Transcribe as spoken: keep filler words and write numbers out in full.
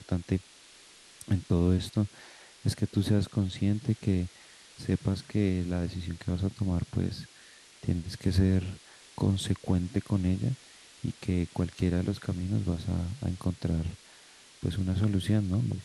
importante en todo esto es que tú seas consciente, que sepas que la decisión que vas a tomar, pues tienes que ser consecuente con ella y que cualquiera de los caminos vas a, a encontrar pues una solución, ¿no?